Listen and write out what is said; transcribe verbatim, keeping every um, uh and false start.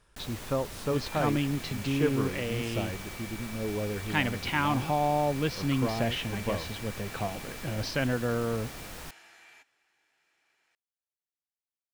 He felt so was coming to do a inside, he didn't know whether he kind of a town hall listening session, I guess is what they called it. Uh, Senator